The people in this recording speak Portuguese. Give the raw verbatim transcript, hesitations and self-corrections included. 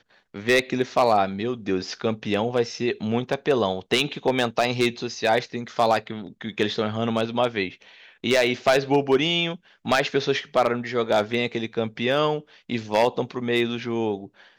ver aquilo e falar: meu Deus, esse campeão vai ser muito apelão. Tem que comentar em redes sociais, tem que falar que, que, que eles estão errando mais uma vez. E aí faz burburinho, mais pessoas que pararam de jogar veem aquele campeão e voltam pro meio do jogo.